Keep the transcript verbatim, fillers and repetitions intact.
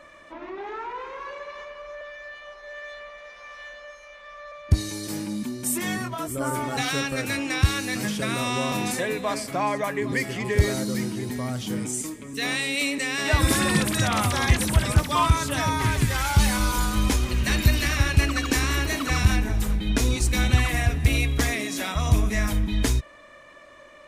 Silver Star of the wickedest. Yo, Silver Star, what is a function?